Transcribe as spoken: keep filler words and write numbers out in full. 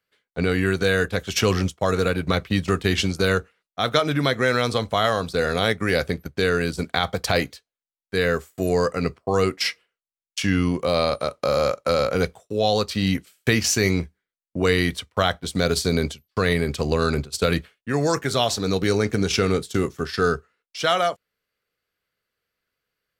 I know you're there. Texas Children's part of it. I did my peds rotations there. I've gotten to do my grand rounds on firearms there, and I agree. I think that there is an appetite there for an approach to uh, uh, uh, an equality-facing way to practice medicine and to train and to learn and to study. Your work is awesome, and there'll be a link in the show notes to it for sure. Shout out